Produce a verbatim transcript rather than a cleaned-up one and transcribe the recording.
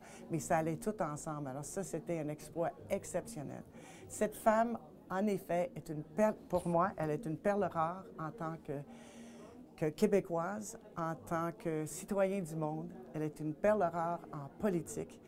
mais ça allait tout ensemble. Alors ça, c'était un exploit exceptionnel. Cette femme, en effet, est une perle, pour moi, elle est une perle rare en tant que, que Québécoise, en tant que citoyenne du monde. Elle est une perle rare en politique.